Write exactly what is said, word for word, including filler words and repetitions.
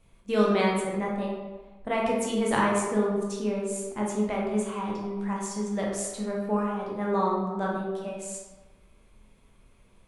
The old man said nothing, but I could see his eyes fill with tears as he bent his head and pressed his lips to her forehead in a long, loving kiss.